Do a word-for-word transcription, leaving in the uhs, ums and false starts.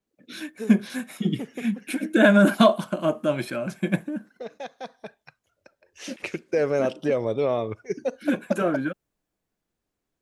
Kürt de hemen a atlamış abi. Kürt de hemen atlıyor ama değil mi abi? Tabii canım.